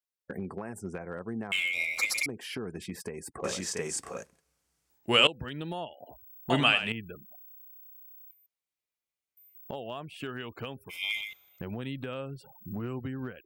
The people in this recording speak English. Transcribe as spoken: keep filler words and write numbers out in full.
and glances at her every now and then to make sure that she stays put. She stays put. Well, bring them all. We all might right. need them. Oh, I'm sure he'll come for us. And when he does, we'll be ready.